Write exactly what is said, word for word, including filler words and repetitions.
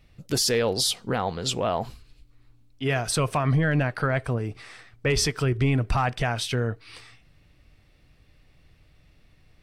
the sales realm as well. Yeah. So if I'm hearing that correctly, basically being a podcaster